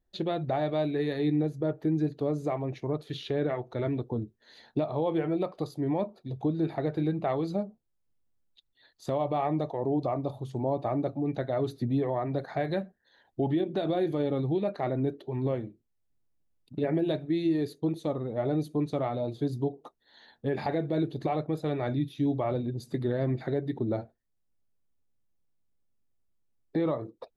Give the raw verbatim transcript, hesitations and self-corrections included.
بقى الدعايه بقى اللي هي ايه، الناس بقى بتنزل توزع منشورات في الشارع والكلام ده كله. لا، هو بيعمل لك تصميمات لكل الحاجات اللي انت عاوزها، سواء بقى عندك عروض، عندك خصومات، عندك منتج عاوز تبيعه، عندك حاجه، وبيبدا بقى يفيرله لك على النت اونلاين. يعمل لك بيه سبونسر، اعلان سبونسر على الفيسبوك، الحاجات بقى اللي بتطلع لك مثلا على اليوتيوب، على الانستجرام، الحاجات دي كلها. ايه رايك؟